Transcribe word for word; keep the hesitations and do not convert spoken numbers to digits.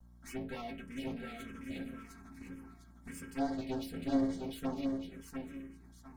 for God to be a God of universe. If the God against the God, against the